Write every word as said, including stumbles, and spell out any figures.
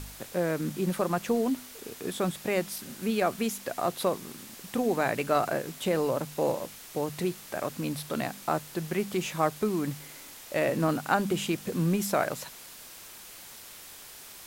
um, information som spreds via visst alltså trovärdiga källor på, på Twitter åtminstone, att British Harpoon, eh, någon anti-ship missiles,